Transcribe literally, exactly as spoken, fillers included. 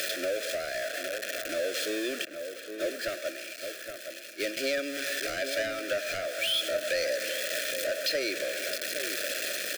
no fire, no food, no company. In him I found a house, a bed, a table,